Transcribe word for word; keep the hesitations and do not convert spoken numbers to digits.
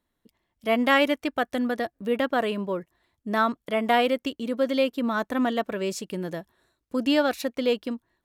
രണ്ടായിരത്തിപത്തൊൻപത് വിട പറയുമ്പോൾ നാം രണ്ടായിരത്തിഇരുപതിലേക്ക് മാത്രമല്ല പ്രവേശിക്കുന്നത്, പുതിയ വർഷത്തിലേക്കും